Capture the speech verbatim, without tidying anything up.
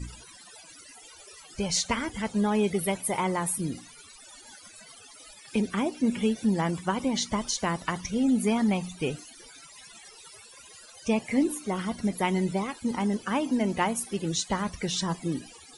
Der Staat hat neue Gesetze erlassen. Im alten Griechenland war der Stadtstaat Athen sehr mächtig. Der Künstler hat mit seinen Werken einen eigenen geistigen Staat geschaffen.